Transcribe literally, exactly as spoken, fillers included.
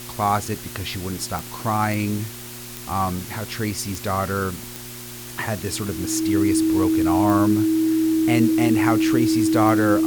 closet because she wouldn't stop crying. Um, how Tracy's daughter had this sort of mysterious broken arm. And, and how Tracy's daughter